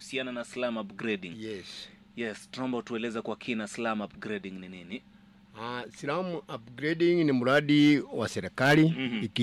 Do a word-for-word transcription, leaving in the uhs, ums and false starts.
kuhusiana na slum upgrading. Yes. Yes, tunaomba tueleza kwa kina slum upgrading ni nini? Ah, uh, slum upgrading ni mradi wa serikali mm -hmm.